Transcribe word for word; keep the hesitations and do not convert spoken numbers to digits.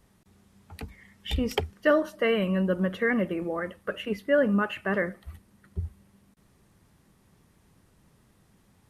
She's still staying in the maternity ward, but she's feeling much better.